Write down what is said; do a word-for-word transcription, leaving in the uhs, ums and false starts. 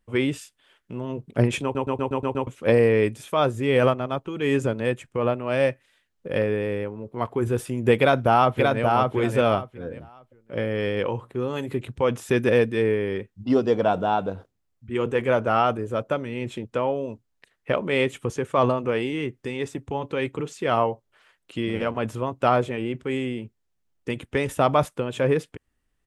talvez não, a gente não, não, não, não, não, não, é, desfazer ela na natureza, né? Tipo, ela não é, é um- uma coisa assim degradável, né? Uma coisa é, orgânica que pode ser é, é, Biodegradada. biodegradada, exatamente. Então, realmente, você falando aí, tem esse ponto aí crucial, que é É. uma desvantagem aí, e tem que pensar bastante a respeito.